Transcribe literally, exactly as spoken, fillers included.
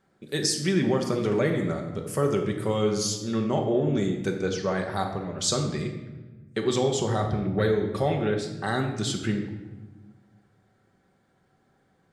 It's really worth underlining that a bit further because, you know, not only did this riot happen on a Sunday, it was also happened while Congress and the Supreme